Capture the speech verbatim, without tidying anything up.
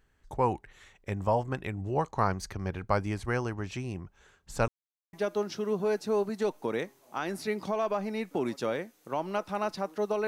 Quote, involvement in war crimes committed by the Israeli regime. নির্যাতন শুরু হয়েছে অভিযোগ করে আইন শৃঙ্খলা বাহিনীর পরিচয়ে রমনা থানা ছাত্রদলের